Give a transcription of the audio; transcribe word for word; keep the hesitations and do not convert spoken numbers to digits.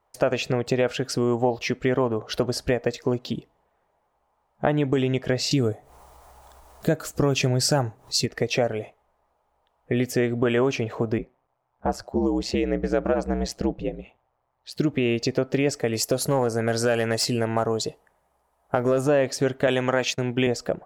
достаточно утерявших свою волчью природу, чтобы спрятать клыки. Они были некрасивы, как, впрочем, и сам Ситка Чарли. Лица их были очень худы, а скулы усеяны безобразными струпьями. Струпья эти то трескались, то снова замерзали на сильном морозе, а глаза их сверкали мрачным блеском.